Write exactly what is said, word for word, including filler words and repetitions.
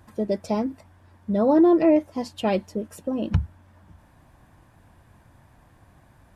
To the tenth, no one on Earth has tried to explain.